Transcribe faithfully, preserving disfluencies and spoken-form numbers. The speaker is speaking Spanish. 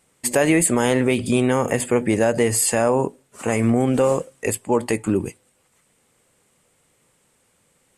El estadio Ismael Benigno es propiedad del São Raimundo Esporte Clube.